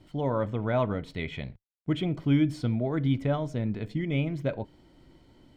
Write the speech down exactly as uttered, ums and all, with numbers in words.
floor of the railroad station, which includes some more details and a few names that will